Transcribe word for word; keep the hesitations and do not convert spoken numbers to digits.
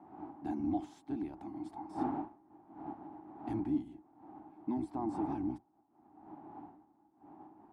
Den måste leda någonstans. En by. Någonstans i värmen.